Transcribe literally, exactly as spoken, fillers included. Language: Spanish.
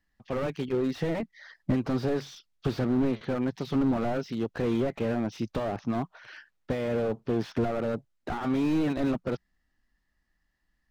prueba que yo hice, entonces pues a mí me dijeron estas son hemoladas y yo creía que eran así todas, ¿no? Pero pues la verdad, a mí en, en lo personal